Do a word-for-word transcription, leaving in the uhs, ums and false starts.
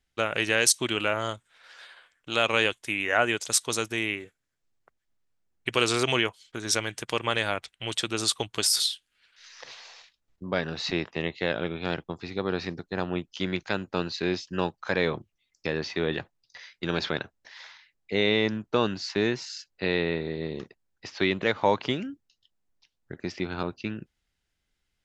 La- ella descubrió la, la radioactividad y otras cosas de... Y por eso se murió, precisamente por manejar muchos de esos compuestos. Bueno, sí, tiene que algo que ver con física, pero siento que era muy química, entonces no creo que haya sido ella. Y no me suena. Entonces, eh, estoy entre Hawking, creo que Stephen Hawking,